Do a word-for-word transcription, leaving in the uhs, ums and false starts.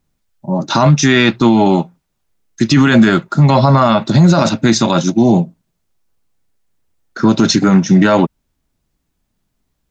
어, 다음 주에 또 뷰티 브랜드 큰 거 하나 또 행사가 잡혀 있어가지고 그것도 지금 준비하고